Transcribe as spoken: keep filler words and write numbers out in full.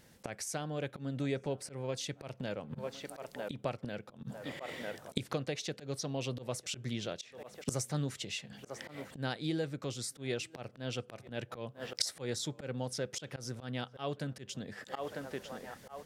Tak samo rekomenduję poobserwować się partnerom i partnerkom. I w kontekście tego, co może do was przybliżać. Zastanówcie się, na ile wykorzystujesz, partnerze, partnerko, swoje supermoce przekazywania autentycznych,